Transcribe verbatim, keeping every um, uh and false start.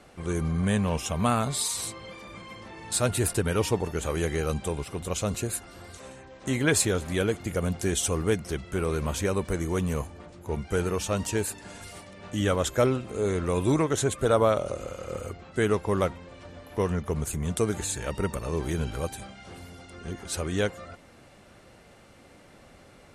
de menos a más. Sánchez temeroso porque sabía que eran todos contra Sánchez. Iglesias dialécticamente solvente, pero demasiado pedigüeño con Pedro Sánchez. Y Abascal eh, lo duro que se esperaba, pero con, la, con el convencimiento de que se ha preparado bien el debate. Eh, sabía